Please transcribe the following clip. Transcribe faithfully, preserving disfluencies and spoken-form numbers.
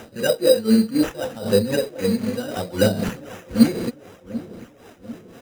terapia no empieza a tener en esta ambulancia.